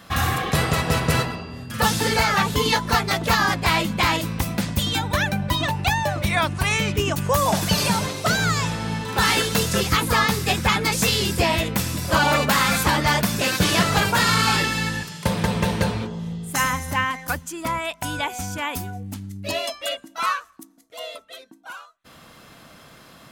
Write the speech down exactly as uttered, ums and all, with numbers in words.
僕らはひよこの兄弟だい。ビヨワン、ビヨツー、ビヨスリー、ビヨフォー、ビヨファイブ。毎日遊んで楽しいぜ。ごは揃ってひよこファイブ。さあさあこちらへいらっしゃい。